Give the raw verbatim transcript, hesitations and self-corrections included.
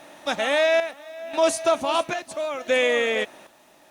है मुस्तफा पे छोड़ दे।